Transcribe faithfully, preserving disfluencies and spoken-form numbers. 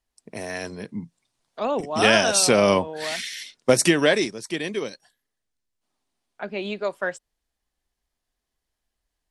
And oh wow. Yeah, so let's get ready. Let's get into it. Okay, you go first.